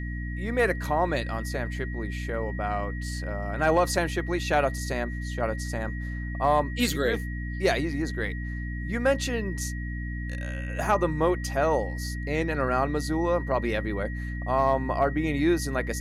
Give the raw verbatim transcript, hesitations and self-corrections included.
you made a comment on Sam Tripoli's show about, uh, and I love Sam Tripoli. Shout out to Sam. Shout out to Sam. Um, he's great. Yeah, he's, he is great. You mentioned uh, how the motels in and around Missoula, and probably everywhere, um, are being used in like a